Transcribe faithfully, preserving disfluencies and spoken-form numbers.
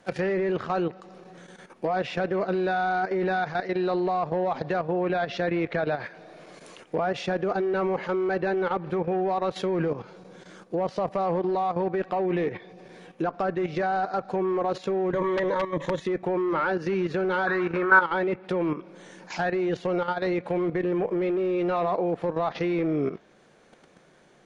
خير الخلق، وأشهد أن لا إله إلا الله وحده لا شريك له، وأشهد أن محمدًا عبده ورسوله، وصفه الله بقوله: لقد جاءكم رسول من أنفسكم عزيز عليه ما عنتم حريص عليكم بالمؤمنين رؤوف رحيم.